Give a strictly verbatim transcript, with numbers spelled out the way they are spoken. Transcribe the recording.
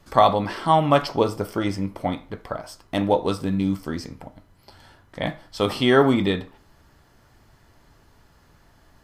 problem, how much was the freezing point depressed and what was the new freezing point. Okay, so here we did